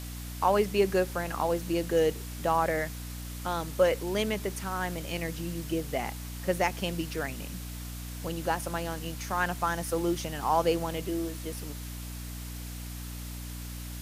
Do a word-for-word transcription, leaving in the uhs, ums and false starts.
always be a good friend, always be a good daughter, um, but limit the time and energy you give that, because that can be draining. When you got somebody on you trying to find a solution and all they want to do is just